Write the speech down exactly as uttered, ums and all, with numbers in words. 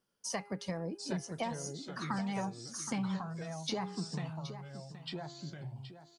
Secretary, Secretary is S. Carnell Sam Jeffy.